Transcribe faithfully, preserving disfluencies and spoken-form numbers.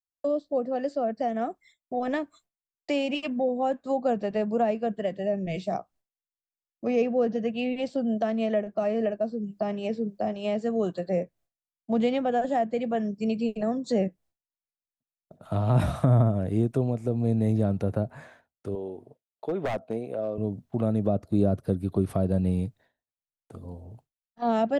तो स्पोर्ट्स वाले सर थे ना, वो ना तेरी बहुत वो करते थे, बुराई करते रहते थे हमेशा। वो यही बोलते थे कि ये सुनता नहीं है लड़का, ये लड़का सुनता नहीं है, सुनता नहीं है, ऐसे बोलते थे। मुझे नहीं पता, शायद तेरी बनती नहीं थी ना उनसे। हाँ ये तो मतलब मैं नहीं जानता था। तो कोई बात नहीं, और वो पुरानी बात को याद करके कोई फायदा नहीं है। तो हाँ, पर